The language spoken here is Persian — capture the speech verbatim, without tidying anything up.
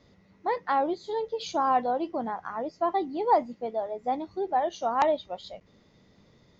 من عروس شدم که شوهرداری کنم. عروس فقط یه وظیفه داره، زن خوبی برای شوهرش باشه.